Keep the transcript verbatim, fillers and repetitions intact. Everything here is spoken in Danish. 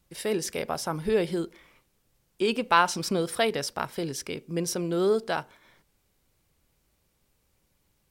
fællesskab og samhørighed, ikke bare som sådan noget fredagsbar-fællesskab, men som noget, der